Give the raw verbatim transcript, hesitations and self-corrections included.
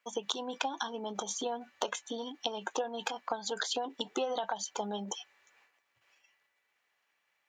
desde química, alimentación, textil, electrónica, construcción y piedra básicamente.